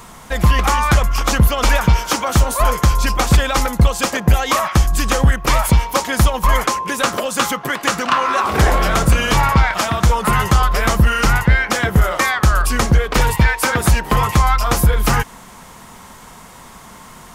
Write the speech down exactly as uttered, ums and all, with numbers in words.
Les grilles stop, j'ai besoin d'air, j'suis pas chanceux. J'ai pas là même quand j'étais derrière. D J repeat, fuck les envieux. Deuxième projet, je pétais de molaires. Rien dit, rien entendu, rien vu, never. Tu me détestes, c'est réciproque, un selfie.